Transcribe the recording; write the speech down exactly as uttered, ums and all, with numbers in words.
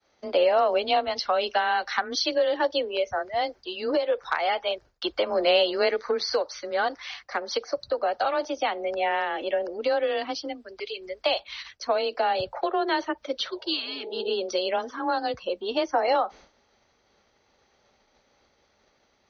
인데요. 왜냐하면 저희가 감식을 하기 위해서는 유해를 봐야 되기 때문에 유해를 볼 수 없으면 감식 속도가 떨어지지 않느냐 이런 우려를 하시는 분들이 있는데 저희가 이 코로나 사태 초기에 미리 이제 이런 상황을 대비해서요.